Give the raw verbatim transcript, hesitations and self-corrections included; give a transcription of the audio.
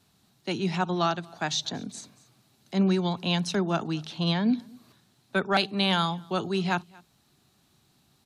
that you have a lot of questions, and we will answer what we can. But right now, what we have